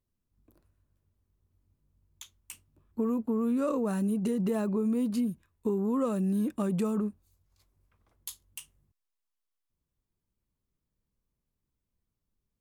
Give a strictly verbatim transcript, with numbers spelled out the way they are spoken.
Kurukuru yóò wà ní déédé aago méjì òwúrọ̀ ní Ọjọ́rú.